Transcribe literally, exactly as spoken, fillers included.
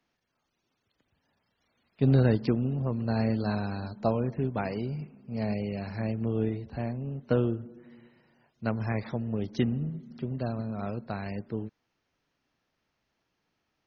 Kính thưa thầy chúng, hôm nay là tối thứ Bảy, ngày hai mươi tháng tư năm hai không một chín. Chúng ta đang ở tại tu